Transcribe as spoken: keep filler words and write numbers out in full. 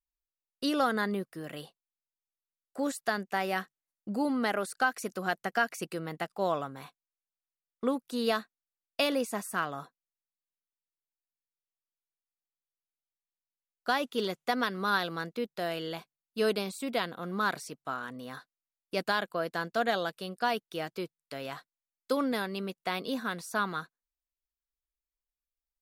Ilona Nykyri. Kustantaja Gummerus kaksituhattakaksikymmentäkolme. Lukija Elisa Salo. Kaikille tämän maailman tytöille, joiden sydän on marsipaania. Ja tarkoitan todellakin kaikkia tyttöjä. Tunne on nimittäin ihan sama,